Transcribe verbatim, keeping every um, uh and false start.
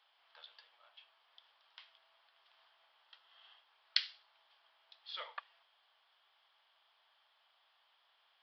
Doesn't take much. So,